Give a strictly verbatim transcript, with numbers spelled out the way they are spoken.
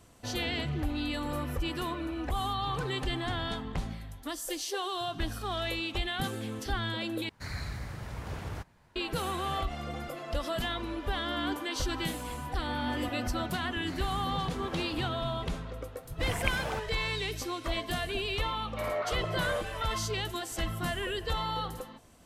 چه میافتی دنبال دلم مست شو بخوای دلم تنگ دارم بد نشده قلب تو بردار بیا بزن دل تو به دریا که دم باشه واسه فردا